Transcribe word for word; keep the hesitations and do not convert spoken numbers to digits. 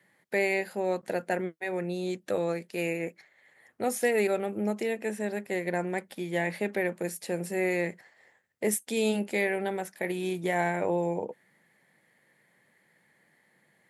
espejo, tratarme bonito, de que, no sé, digo, no, no tiene que ser de que gran maquillaje, pero pues chance skincare, una mascarilla o